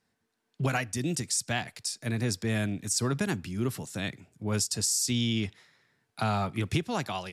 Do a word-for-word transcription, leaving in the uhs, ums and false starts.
what I didn't expect, and it has been, it's sort of been a beautiful thing, was to see, uh, you know, people like Ollie